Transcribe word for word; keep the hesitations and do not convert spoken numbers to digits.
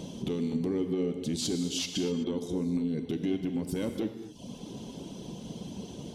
τον πρόεδρο της Ένωσης Κτηρίων Δόχων, τον κύριο Τιμοθεάτο,